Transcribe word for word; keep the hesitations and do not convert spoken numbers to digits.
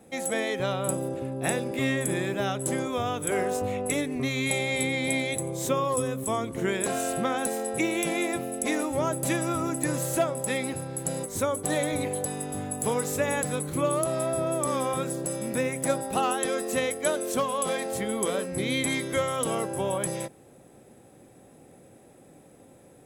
He's made of and give it out to others in need. So if on Christmas Eve you want to do something, something for Santa Claus, bake a pie or take a toy to a needy girl or boy.